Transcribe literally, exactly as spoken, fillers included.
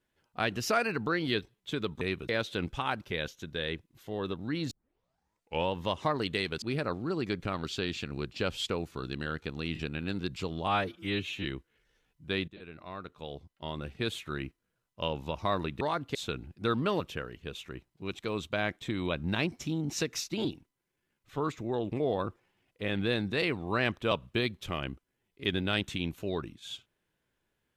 I decided to bring you to the Davidson podcast today for the reason of uh, Harley Davidson. We had a really good conversation with Jeff Stouffer, the American Legion, and in the July issue, they did an article on the history of uh, Harley Davidson, their military history, which goes back to uh, nineteen sixteen, First World War, and then they ramped up big time in the nineteen forties.